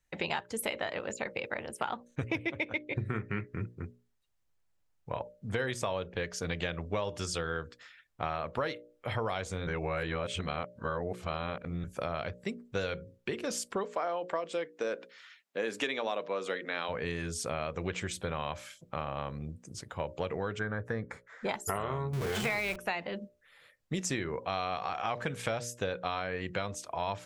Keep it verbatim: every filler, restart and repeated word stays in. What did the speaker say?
typing up to say that it was her favorite as well. Well, very solid picks. And again, well-deserved. Uh, bright horizon. They were Yoshima Marufa. And uh, I think the biggest profile project that is getting a lot of buzz right now is uh, the Witcher spinoff. Um, is it called Blood Origin, I think? Yes. Um, yeah. Very excited. Me too. Uh, I'll confess that I bounced off